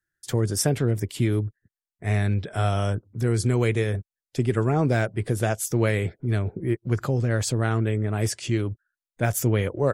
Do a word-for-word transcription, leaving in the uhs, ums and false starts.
towards the center of the cube. And uh, there was no way to, to get around that because that's the way, you know, it, with cold air surrounding an ice cube, that's the way it works.